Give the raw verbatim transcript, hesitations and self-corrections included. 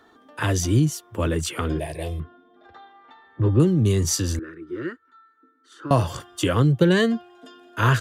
Aziz bolajonlarim, bugun men sizlarga Sohibjon bilan